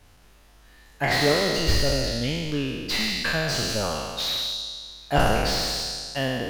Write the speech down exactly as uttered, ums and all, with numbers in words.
Archaeology studies mainly two kinds of zones, L A S and